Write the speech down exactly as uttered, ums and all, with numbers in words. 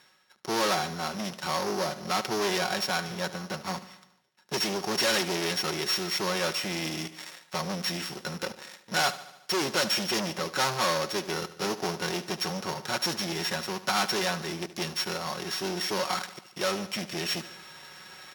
波兰啊、立陶宛、拉脱维亚、爱沙尼亚等等哈，这几个国家的一个元首也是说要去访问基辅等等。那这一段期间里头，刚好这个德国的一个总统他自己也想说搭这样的一个电车啊，也是说啊要用拒绝性。